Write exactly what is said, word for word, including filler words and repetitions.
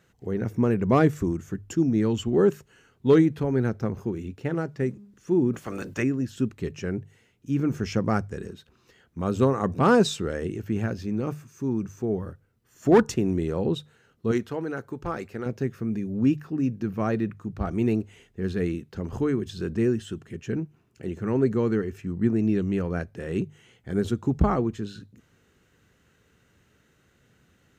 or enough money to buy food for two meals worth, lo yitol min hatamchui. He cannot take food from the daily soup kitchen, even for Shabbat, that is. Mazon arba esrei, if he has enough food for fourteen meals, lo yitol min hakupa. He cannot take from the weekly divided kupa, meaning there's a tamchui, which is a daily soup kitchen, and you can only go there if you really need a meal that day, and there's a kupa, which is